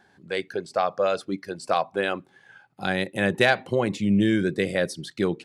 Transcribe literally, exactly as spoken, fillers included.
They couldn't stop us. We couldn't stop them. Uh, and at that point, you knew that they had some skill